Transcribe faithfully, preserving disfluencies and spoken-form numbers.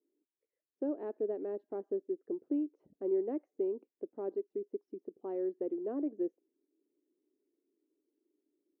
So after that match process is complete, on your next sync, the Project three sixty suppliers that do not exist